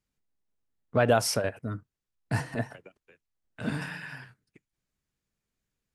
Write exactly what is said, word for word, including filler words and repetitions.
Vai dar certo. Vai dar certo.